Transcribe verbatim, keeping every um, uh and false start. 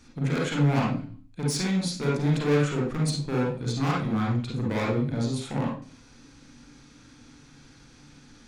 Objection one. It seems that the intellectual principle is not united to the body as its form.